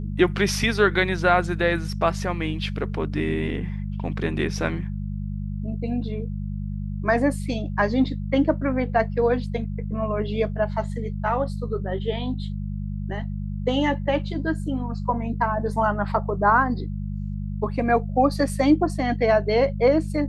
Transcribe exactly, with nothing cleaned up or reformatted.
eu preciso organizar as ideias espacialmente para poder compreender, sabe? Entendi. Mas assim, a gente tem que aproveitar que hoje tem tecnologia para facilitar o estudo da gente, né? Tem até tido assim uns comentários lá na faculdade, porque meu curso é cem por cento E A D e